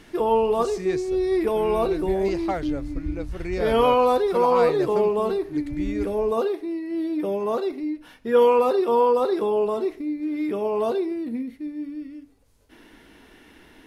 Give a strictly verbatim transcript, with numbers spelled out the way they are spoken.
السياسه اي حاجه في في الرياضه في العائله في الكبير